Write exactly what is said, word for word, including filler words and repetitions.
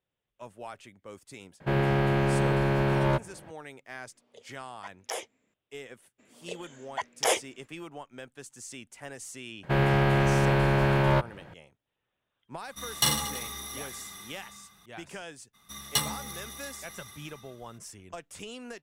of watching both teams. So Collins this morning asked John if he would want to see, if he would want Memphis to see Tennessee in a tournament game. My first instinct yes. was yes, yes, because if I'm Memphis, that's a beatable one seed. A team that